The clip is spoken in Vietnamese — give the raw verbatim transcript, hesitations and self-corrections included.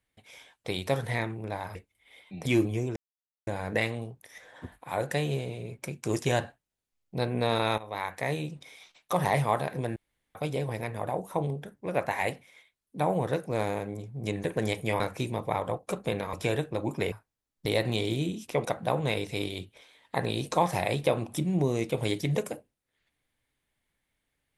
Thì Tottenham là Ừm. dường như là đang ở cái cái cửa trên, nên ờ, và cái có thể họ đã mình có giải Hoàng Anh họ đấu không rất, rất là tệ, đấu mà rất là nhìn rất là nhạt nhòa, khi mà vào đấu cúp này nọ chơi rất là quyết liệt. Thì anh nghĩ trong cặp đấu này thì anh nghĩ có thể trong chín mươi trong thời gian chính thức á,